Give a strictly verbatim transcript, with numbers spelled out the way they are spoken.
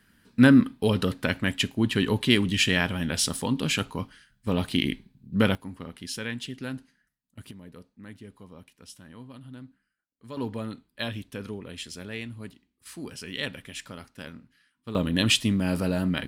nem oldották meg csak úgy, hogy oké, okay, úgyis a járvány lesz a fontos, akkor valaki, berakunk valaki szerencsétlent, aki majd ott meggyilkol valakit, aztán jó van, hanem valóban elhitted róla is az elején, hogy fú, ez egy érdekes karakter, valami nem stimmel velem, meg